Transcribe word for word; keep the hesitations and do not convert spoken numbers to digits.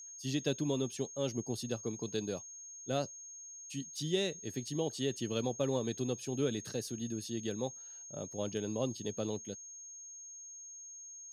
Si j'ai Tatum en option un, je me considère comme contender. Là, tu y es, effectivement, tu y es, tu es vraiment pas loin. Mais ton option deux, elle est très solide aussi également euh, pour un Jaylen Brown qui n'est pas dans le classement.